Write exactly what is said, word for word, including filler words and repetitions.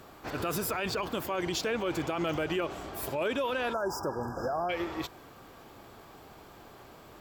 Das ist eigentlich auch eine Frage, die ich stellen wollte, Damian, bei dir. Freude oder Erleichterung? Ja, ich